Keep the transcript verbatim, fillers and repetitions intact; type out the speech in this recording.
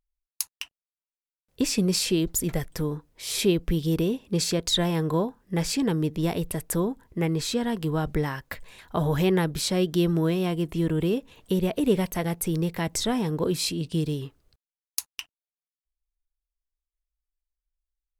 Ici nĩ shapes ithatu. Shape igĩrĩ nĩ cia triangle na ciĩna mĩthia ĩtatũ na nĩ cia rangi wa black. Oho hena mbica ingĩ ĩmwe ya gĩthiũrũrĩ ĩrĩa ĩrĩ gatagatĩ-inĩ ka triangle ici igĩrĩ.